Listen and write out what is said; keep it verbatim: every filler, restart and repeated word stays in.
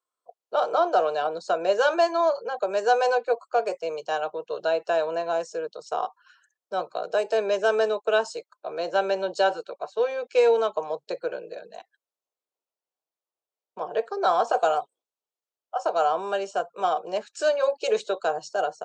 ななんだろうね、あのさ、目覚めのなんか目覚めの曲かけてみたいなことを大体お願いするとさ、なんか大体目覚めのクラシックか目覚めのジャズとかそういう系をなんか持ってくるんだよね。まあ、あれかな、朝から朝からあんまりさ、まあね、普通に起きる人からしたらさ